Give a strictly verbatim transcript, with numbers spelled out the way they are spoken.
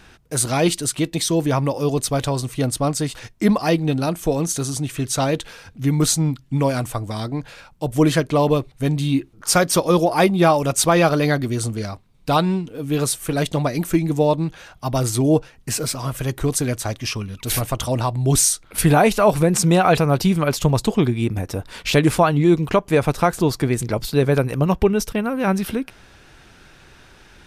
es reicht, es geht nicht so, wir haben eine Euro zwanzig vierundzwanzig im eigenen Land vor uns, das ist nicht viel Zeit, wir müssen einen Neuanfang wagen, obwohl ich halt glaube, wenn die Zeit zur Euro ein Jahr oder zwei Jahre länger gewesen wäre, dann wäre es vielleicht nochmal eng für ihn geworden, aber so ist es auch einfach der Kürze der Zeit geschuldet, dass man Vertrauen haben muss. Vielleicht auch, wenn es mehr Alternativen als Thomas Tuchel gegeben hätte. Stell dir vor, ein Jürgen Klopp wäre vertragslos gewesen, glaubst du, der wäre dann immer noch Bundestrainer, der Hansi Flick?